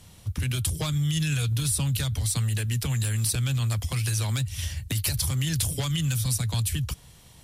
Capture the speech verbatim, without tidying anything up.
Plus de trois mille deux cents cas pour cent mille habitants. Il y a une semaine, on approche désormais les quatre mille, trois mille neuf cent cinquante-huit